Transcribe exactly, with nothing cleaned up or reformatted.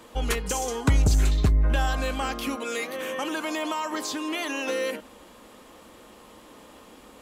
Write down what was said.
Don't reach down in my Cuban link. I'm living in my rich and middle.